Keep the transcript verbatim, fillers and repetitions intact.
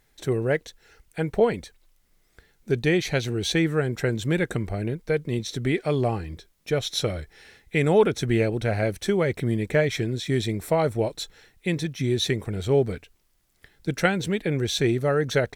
to erect and point. The dish has a receiver and transmitter component that needs to be aligned, just so, in order to be able to have two-way communications using five watts into geosynchronous orbit. The transmit and receive are exactly